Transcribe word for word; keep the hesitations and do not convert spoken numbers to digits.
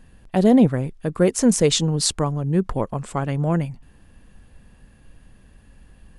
At any rate, a great sensation was sprung on Newport on Friday morning.